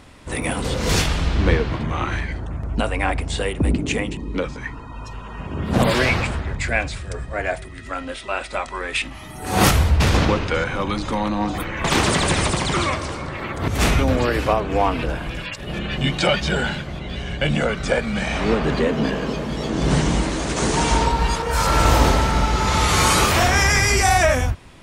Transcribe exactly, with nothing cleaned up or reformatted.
Anything else? Made up my mind. Nothing I can say to make you change it? Nothing. I'll arrange for your transfer right after we've run this last operation. What the hell is going on here? Don't worry about Wanda. You touch her, and you're a dead man. You're the dead man.